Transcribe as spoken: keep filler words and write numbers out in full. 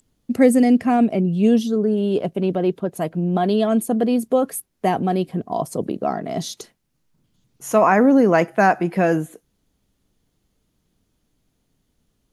prison income. And usually if anybody puts like money on somebody's books, that money can also be garnished. So I really like that because